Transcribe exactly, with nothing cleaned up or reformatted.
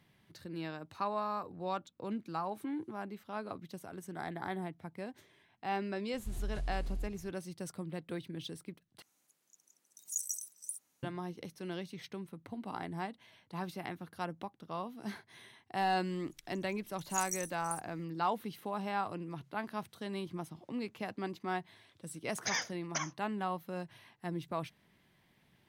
trainiere. Power, Watt und Laufen war die Frage, ob ich das alles in eine Einheit packe. Ähm, bei mir ist es äh, tatsächlich so, dass ich das komplett durchmische. Es gibt... Dann mache ich echt so eine richtig stumpfe Pumpereinheit. Da habe ich ja einfach gerade Bock drauf. ähm, und dann gibt es auch Tage, da ähm, laufe ich vorher und mache dann Krafttraining. Ich mache es auch umgekehrt manchmal, dass ich erst Krafttraining mache und dann laufe. Ähm, ich baue